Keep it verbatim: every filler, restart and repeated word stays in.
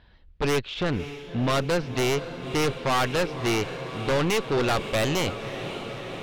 प्रेक्षण mother's day ते fathers day दौनें कोला पैह्लें